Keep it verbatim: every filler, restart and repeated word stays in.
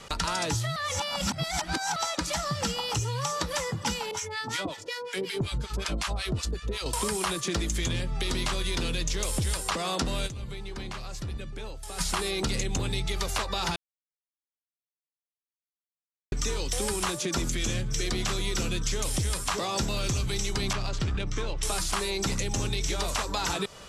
eyes. Yo, baby, welcome to the party, what's the deal? Tú una diferente, baby girl, you know the drill. Brown boy, loving you, ain't gotta split the bill. Fast lane, getting money, give a fuck about how deal. Tú una diferente, baby girl, you know the drill. Brown boy, loving you, ain't gotta split the bill. Fast lane, getting money, give a fuck about how